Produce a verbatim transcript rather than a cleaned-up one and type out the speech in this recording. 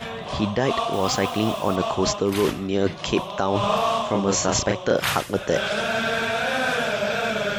He died while cycling on a coastal road near Cape Town from a suspected heart attack.